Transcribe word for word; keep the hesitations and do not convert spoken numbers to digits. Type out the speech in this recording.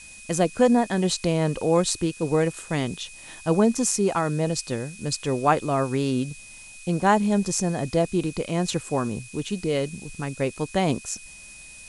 As I could not understand or speak a word of French, I went to see our minister, Mister Whitelaw Reid, and got him to send a deputy to answer for me, which he did, with my grateful thanks.